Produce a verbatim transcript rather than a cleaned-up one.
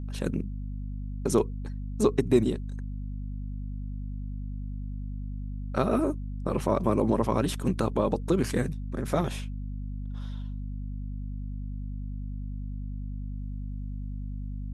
عشان ازق ازق الدنيا. اه رفع، ما لو ما رفعليش كنت هبقى بطبخ يعني، ما ينفعش.